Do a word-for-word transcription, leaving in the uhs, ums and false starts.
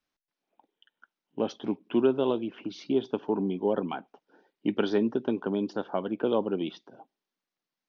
L'estructura de l'edifici és de formigó armat i presenta tancaments de fàbrica d'obra vista.